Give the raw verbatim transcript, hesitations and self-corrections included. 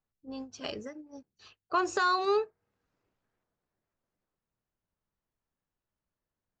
Nhưng chạy rất nhanh. Con sông.